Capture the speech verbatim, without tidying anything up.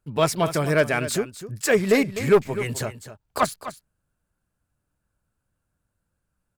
बसमा चढेर जान्छु, जहिल्यै ढिलो पुगिन्छ। कस कस